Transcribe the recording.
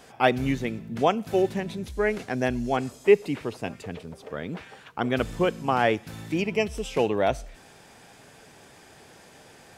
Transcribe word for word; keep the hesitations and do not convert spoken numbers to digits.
I'm using one full tension spring and then one fifty percent tension spring. I'm gonna put my feet against the shoulder rest.